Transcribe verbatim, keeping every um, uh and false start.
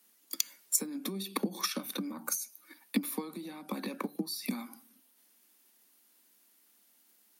Seinen Durchbruch schaffte Max im Folgejahr bei der Borussia.